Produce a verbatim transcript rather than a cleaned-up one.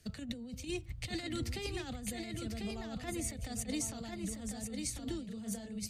کردوتی کە لە لووتکەی ناڕەزایەتیە بەربڵاوەکانی سەرتاسەری ساڵانی دوو هەزار و بیست و دوو و دوو هەزار و بیست